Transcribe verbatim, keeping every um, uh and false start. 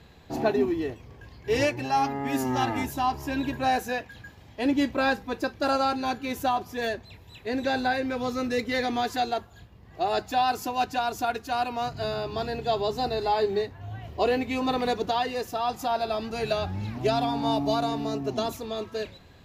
खड़ी हुई है। एक लाख बीस हजार के हिसाब से इनकी प्राइस है। इनकी प्राइस पचहत्तर हजार नाग के हिसाब से है। इनका लाइन में वजन देखिएगा माशाल्लाह चार सवा चार साढ़े चार मन इनका वजन है लाइन में। और इनकी उम्र मैंने बताई है साल साल अल्हम्दुलिल्लाह ग्यारह माह बारह मंथ दस मंथ